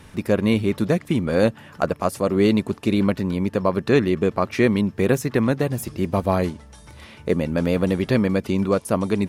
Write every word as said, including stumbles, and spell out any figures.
අධිකරණයේ හේතු දැක්වීම අද පස්වරුවේ නිකුත් කිරීමට නියමිත බවට ලේබර් පක්ෂය මින් පෙර සිටම දැන සිටි බවයි. එමෙන්ම මේ වන විට මෙම තීන්දුවත් සමග